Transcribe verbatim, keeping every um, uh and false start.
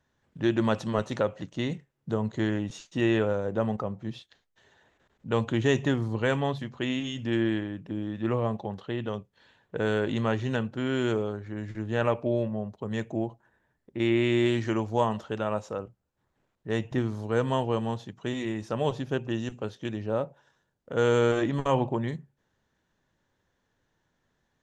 de, de mathématiques appliquées, donc euh, ici euh, dans mon campus. Donc, euh, j'ai été vraiment surpris de, de, de le rencontrer. Donc, euh, imagine un peu, euh, je, je viens là pour mon premier cours et je le vois entrer dans la salle. J'ai été vraiment, vraiment surpris et ça m'a aussi fait plaisir parce que déjà, euh, il m'a reconnu.